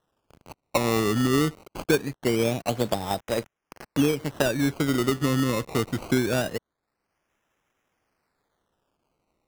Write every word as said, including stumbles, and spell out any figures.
og møde skønne steder, altså bare læse før lyst, så vil du ikke noget med at processere